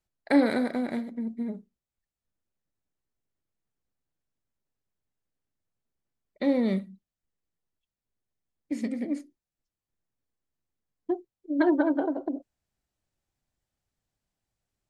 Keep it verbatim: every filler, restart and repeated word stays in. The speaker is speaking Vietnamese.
ừ, ừ, ừ, ừ, ừ, ừ. Ừ.